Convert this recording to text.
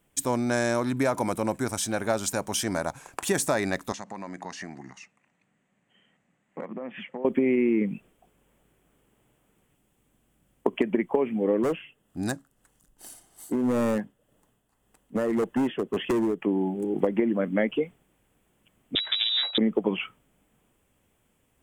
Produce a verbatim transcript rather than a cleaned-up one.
στον ε, Ολυμπιακό, με τον οποίο θα συνεργάζεστε από σήμερα. Ποιες θα είναι εκτός από νομικός σύμβουλος? Πρέπει να σας πω ότι ο κεντρικός μου ρόλος ναι. είναι να υλοποιήσω το σχέδιο του Βαγγέλη Μαρινάκη, τον ελληνικό ποδόσφαιρο.